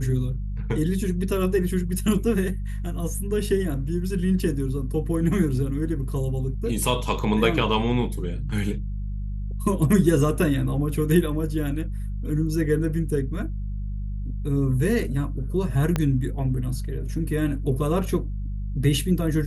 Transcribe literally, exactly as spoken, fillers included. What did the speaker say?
koşuyorlar. elli çocuk bir tarafta, elli çocuk bir tarafta ve yani aslında şey yani birbirimizi linç ediyoruz. Yani top oynamıyoruz yani öyle bir kalabalıkta. İnsan takımındaki Yani adamı unutur ya. Öyle. ya zaten yani amaç o değil, amaç yani önümüze gelene bin tekme. Ee, ve yani okula her gün bir ambulans geliyor. Çünkü yani o kadar çok beş bin tane çocuk